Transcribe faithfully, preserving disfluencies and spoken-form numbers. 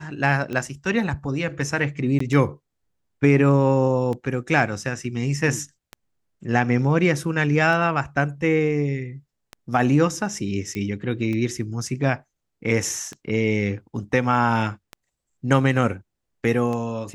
la- las historias las podía empezar a escribir yo, pero, pero claro, o sea, si me dices, la memoria es una aliada bastante valiosa, sí, sí, yo creo que vivir sin música es eh, un tema no menor, pero